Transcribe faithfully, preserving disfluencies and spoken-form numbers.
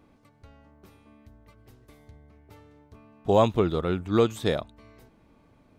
보안 폴더를 눌러주세요.